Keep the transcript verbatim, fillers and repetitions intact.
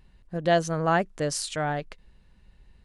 who doesn't like this strike.